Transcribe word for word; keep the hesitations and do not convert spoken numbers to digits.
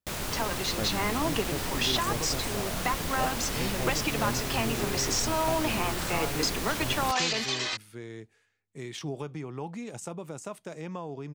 television channel, giving four shots, two back rubs, rescued a box of candy from Missus Sloan, hand-fed Mister Murgatroyd, and... שהוא הורה ביולוגי, הסבא והסבתא הם ההורים